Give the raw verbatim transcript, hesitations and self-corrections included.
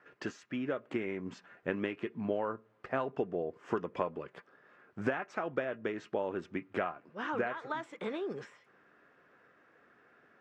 to speed up games and make it more palpable for the public. That's how bad baseball has be- got. Wow, That's, not less innings.